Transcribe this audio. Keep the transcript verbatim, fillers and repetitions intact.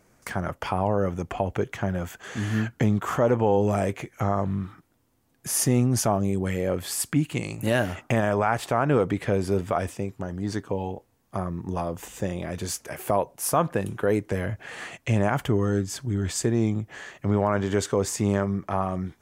kind of power of the pulpit, kind of mm-hmm. incredible, like, um, sing-songy way of speaking. Yeah. And I latched onto it because of, I think, my musical um, love thing. I just, I felt something great there. And afterwards we were sitting and we wanted to just go see him um,